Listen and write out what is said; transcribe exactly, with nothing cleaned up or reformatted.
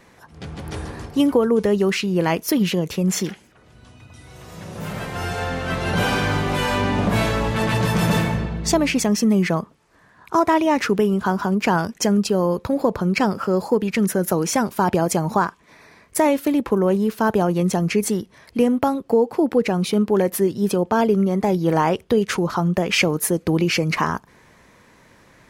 英国录得有史以来最热天气。下面是详细内容。澳大利亚储备银行行长将就通货膨胀和货币政策走向发表讲话。在菲利普·罗伊发表演讲之际，联邦国库部长宣布了自一九八零年代以来对储行的首次独立审查。